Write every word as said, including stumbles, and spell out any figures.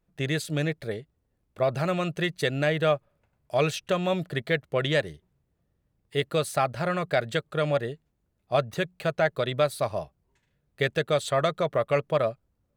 ତିରିଶ ମିନିଟ୍‌ରେ ପ୍ରଧାନମନ୍ତ୍ରୀ ଚେନ୍ନାଇର ଅଲ୍‌ଷ୍ଟମ୍ମ୍ କ୍ରିକେଟ୍ ପଡ଼ିଆରେ ଏକ ସାଧାରଣ କାର୍ଯ୍ୟକ୍ରମରେ ଅଧ୍ୟକ୍ଷତା କରିବା ସହ କେତେକ ସଡ଼କ ପ୍ରକଳ୍ପର